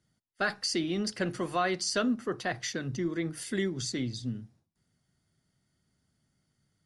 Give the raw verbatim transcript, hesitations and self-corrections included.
Vaccines can provide some protection during flu season.